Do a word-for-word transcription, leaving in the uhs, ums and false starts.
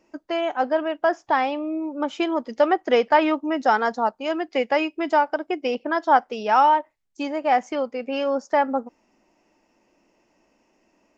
बोलते हैं, अगर मेरे पास टाइम मशीन होती तो मैं त्रेता युग में जाना चाहती और मैं त्रेता युग में जा करके देखना चाहती यार चीजें कैसी होती थी उस टाइम।